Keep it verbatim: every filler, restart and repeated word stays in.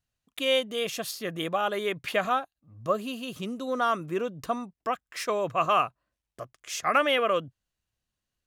के देशस्य देवालयेभ्यः बहिः हिन्दूनां विरुद्धं प्रक्षोभः तत्क्षणमेव रोद्धः।